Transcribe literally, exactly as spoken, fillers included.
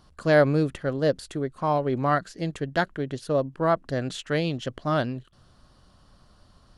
Claire moved her lips to recall remarks introductory to so abrupt and strange a plunge.